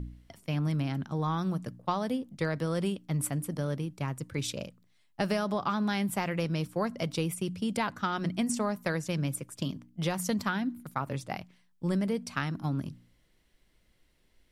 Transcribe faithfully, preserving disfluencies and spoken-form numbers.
Family Man, along with the quality, durability, and sensibility dads appreciate. Available online Saturday, May fourth at j c p dot com and in-store Thursday, May sixteenth, just in time for Father's Day. Limited time only.